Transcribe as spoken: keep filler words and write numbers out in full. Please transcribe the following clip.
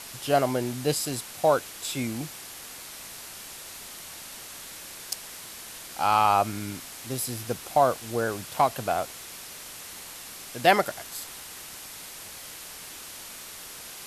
gentlemen, this is part two. Um, this is the part where we talk about the Democrats.